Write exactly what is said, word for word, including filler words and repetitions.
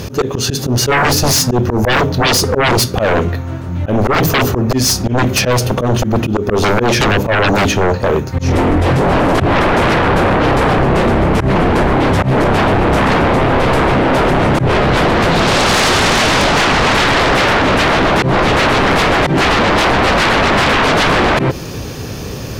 the ecosystem services they provide was awe-inspiring. I'm grateful for this unique chance to contribute to the preservation of our natural heritage.